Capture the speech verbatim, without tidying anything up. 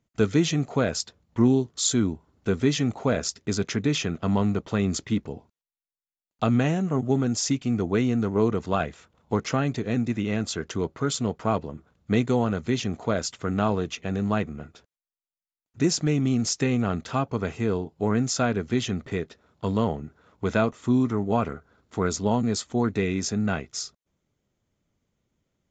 The Vision Quest, Brule, Sioux. The Vision Quest is a tradition among the Plains people. A man or woman seeking the way in the road of life, or trying to end the answer to a personal problem, may go on a vision quest for knowledge and enlightenment. This may mean staying on top of a hill or inside a vision pit, alone, without food or water, for as long as four days and nights.